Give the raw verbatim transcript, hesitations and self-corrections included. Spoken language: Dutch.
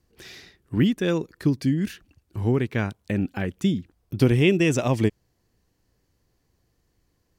Retail, cultuur, horeca en I T. Doorheen deze aflevering